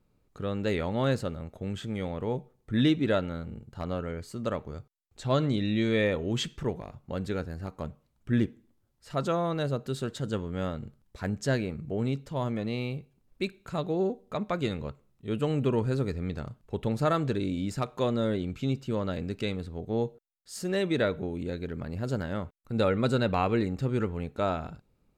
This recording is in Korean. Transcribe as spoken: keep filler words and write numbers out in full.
그런데 영어에서는 공식 용어로 블립이라는 단어를 쓰더라고요. 전 인류의 오십 퍼센트가 먼지가 된 사건, 블립. 사전에서 뜻을 찾아보면 반짝임, 모니터 화면이 삑 하고 깜빡이는 것, 이 정도로 해석이 됩니다. 보통 사람들이 이 사건을 인피니티 워나 엔드게임에서 보고 스냅이라고 이야기를 많이 하잖아요. 근데 얼마 전에 마블 인터뷰를 보니까